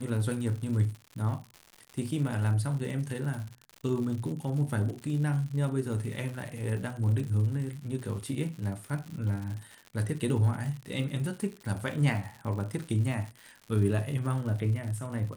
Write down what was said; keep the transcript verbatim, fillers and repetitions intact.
như là doanh nghiệp như mình. Đó. Thì khi mà làm xong thì em thấy là ừ mình cũng có một vài bộ kỹ năng, nhưng mà bây giờ thì em lại đang muốn định hướng lên như kiểu chị ấy là phát là là thiết kế đồ họa ấy. Thì em em rất thích là vẽ nhà hoặc là thiết kế nhà, bởi vì là em mong là cái nhà sau này của